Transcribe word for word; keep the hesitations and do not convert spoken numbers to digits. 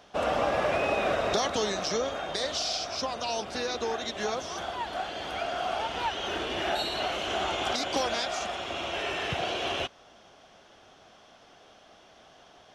dört oyuncu, beş, şu anda altıya doğru gidiyor. İlk korner.